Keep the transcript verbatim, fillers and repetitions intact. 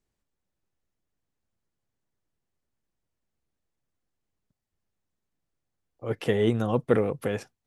Ok, no, pero pues.